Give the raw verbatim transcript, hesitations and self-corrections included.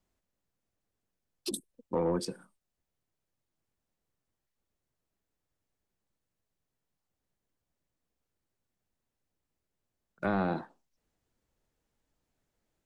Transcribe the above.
Ồ, dạ. À,